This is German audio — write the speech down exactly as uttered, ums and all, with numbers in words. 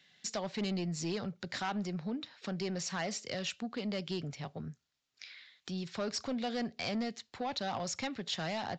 daraufhin in den See und begraben den Hund, von dem es heißt, er spuke in der Gegend herum. Die Volkskundlerin Annette Porter aus Cambridgeshire